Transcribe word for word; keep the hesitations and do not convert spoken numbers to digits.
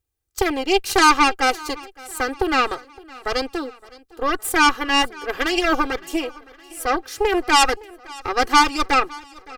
च निरीक्षाः काश्चित् सन्तु नाम, परन्तु प्रोत्साहनात् ग्रहणयोः मध्ये सौक्ष्म्यं तावत् अवधार्यताम्।